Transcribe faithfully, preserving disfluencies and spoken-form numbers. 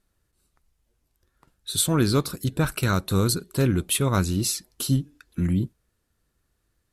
Ce sont les autres hyperkératoses, tel le psoriasis, qui, lui.